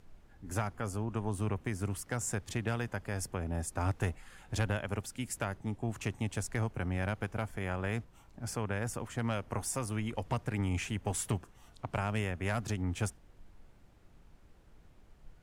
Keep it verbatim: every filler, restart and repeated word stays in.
K zákazu dovozu ropy z Ruska se přidaly také Spojené státy. Řada evropských státníků, včetně českého premiéra Petra Fialy, z O D S ovšem prosazují opatrnější postup. A právě vyjádření českého